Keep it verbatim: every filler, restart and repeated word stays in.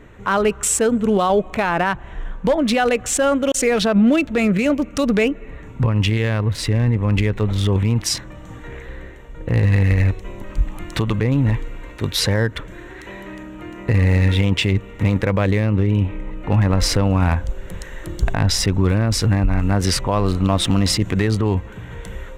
Alexandro Alcará. Bom dia, Alexandro, seja muito bem-vindo, tudo bem? Bom dia, Luciane, bom dia a todos os ouvintes. É, tudo bem, né? Tudo certo. É, a gente vem trabalhando aí com relação à a, a segurança, né, na, nas escolas do nosso município desde o